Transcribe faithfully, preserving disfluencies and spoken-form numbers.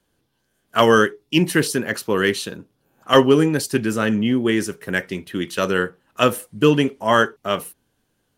our interest in exploration, our willingness to design new ways of connecting to each other, of building art, of